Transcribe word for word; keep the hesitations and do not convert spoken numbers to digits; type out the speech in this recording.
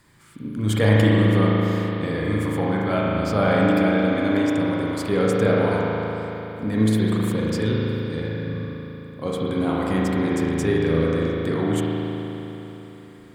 Nu skal han kigge uden for, øh, uden for Formel et-verdenen, og så er IndyCar det, der minder mest om, og det er måske også der, hvor han nemmest vil kunne falde til. Øh, også med den amerikanske mentalitet og det, det old